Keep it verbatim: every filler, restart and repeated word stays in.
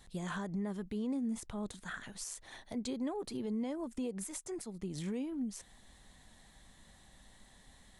He had never been in this part of the house, and did not even know of the existence of these rooms.